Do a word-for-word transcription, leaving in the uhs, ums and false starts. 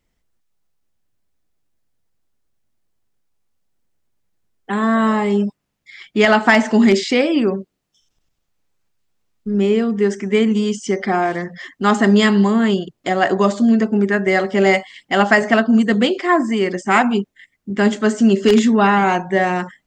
Ai, e ela faz com recheio? Meu Deus, que delícia, cara. Nossa, minha mãe, ela, eu gosto muito da comida dela, que ela é, ela faz aquela comida bem caseira, sabe? Então, tipo assim, feijoada,